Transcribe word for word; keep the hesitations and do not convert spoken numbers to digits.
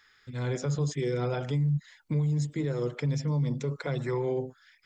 imaginar esa sociedad, alguien muy inspirador que en ese momento cayó